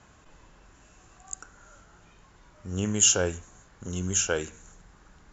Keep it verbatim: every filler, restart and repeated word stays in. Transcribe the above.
не мешай не мешай